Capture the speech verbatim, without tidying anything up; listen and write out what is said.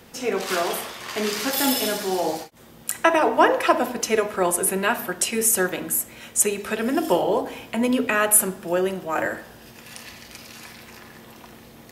potato pearls and you put them in a bowl. About one cup of potato pearls is enough for two servings. So you put them in the bowl and then you add some boiling water.